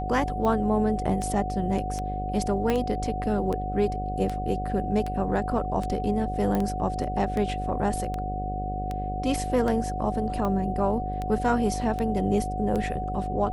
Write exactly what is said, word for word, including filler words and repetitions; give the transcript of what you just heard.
Glad one moment and sad the next is the way the ticker would read if it could make a record of the inner feelings of the average thoracic. These feelings often come and go without his having the least notion of what